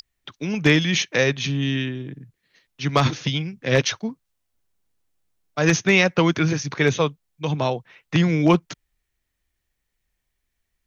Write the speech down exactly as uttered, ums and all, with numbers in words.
Um deles é de, de marfim ético, mas esse nem é tão interessante porque ele é só normal. Tem um outro